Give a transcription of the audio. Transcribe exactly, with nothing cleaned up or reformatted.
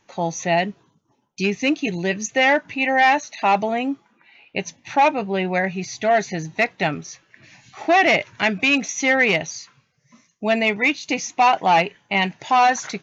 Cole said. Do you think he lives there? Peter asked, hobbling. It's probably where he stores his victims. Quit it! I'm being serious. When they reached a spotlight and paused to